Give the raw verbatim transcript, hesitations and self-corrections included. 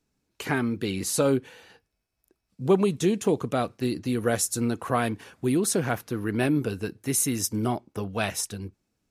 can be. So when we do talk about the, the arrests and the crime, we also have to remember that this is not the West, and